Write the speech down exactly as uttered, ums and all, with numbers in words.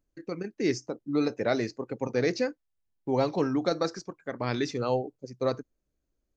actualmente están los laterales, porque por derecha juegan con Lucas Vázquez porque Carvajal lesionado casi toda la temporada.